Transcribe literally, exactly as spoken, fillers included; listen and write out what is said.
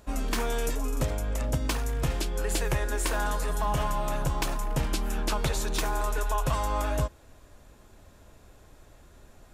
Listening to sounds of my heart. I'm just a child of my art.